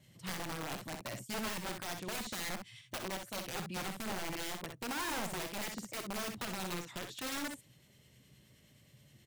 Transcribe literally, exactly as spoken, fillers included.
time in our life like this. You have your graduation that looks like a beautiful moment with the music, and it's just, it really pulls on those heartstrings.